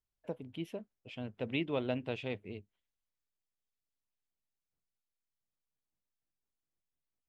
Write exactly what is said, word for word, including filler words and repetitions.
في الكيسة عشان التبريد، ولا انت شايف ايه؟